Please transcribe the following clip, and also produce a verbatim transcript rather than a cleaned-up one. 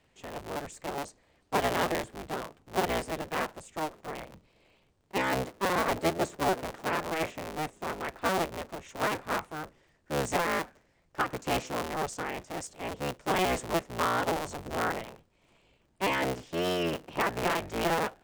of motor skills, but in others we don't. What is it about the stroke brain? And uh, I did this work in collaboration with uh, my colleague Nicholas Schweighofer, who's a computational neuroscientist, and he plays with models of learning. And he had the idea